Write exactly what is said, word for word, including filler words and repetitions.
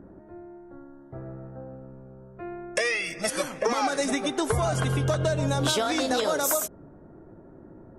Ei, Mama, desde que tu foste, ficou dor na minha Johnny vida. Agora vou...